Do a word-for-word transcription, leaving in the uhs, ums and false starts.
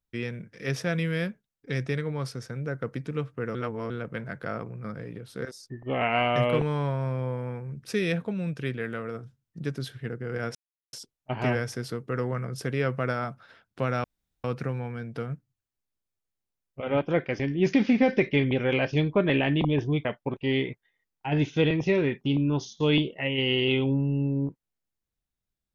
Bien, ese anime eh, tiene como sesenta capítulos, pero la vale la pena cada uno de ellos. Es, es Wow. como, sí, es como un thriller, la verdad. Yo te sugiero que veas, que Ajá. veas eso, pero bueno, sería para, para otro momento. Para otra ocasión. Y es que fíjate que mi relación con el anime es muy ca- porque a diferencia de ti no soy eh, un